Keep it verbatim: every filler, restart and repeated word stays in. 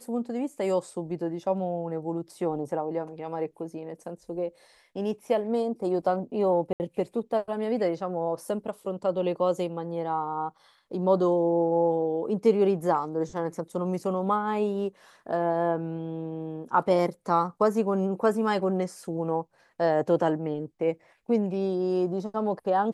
punto di vista io ho subito, diciamo, un'evoluzione, se la vogliamo chiamare così, nel senso che inizialmente io, tan- io per, per tutta la mia vita, diciamo, ho sempre affrontato le cose in maniera, in modo interiorizzandole, cioè nel senso non mi sono mai ehm, aperta, quasi, con- quasi mai con nessuno, eh, totalmente. Quindi diciamo che anche